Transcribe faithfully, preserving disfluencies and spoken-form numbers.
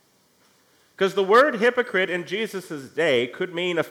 Because the word hypocrite in Jesus' day could mean a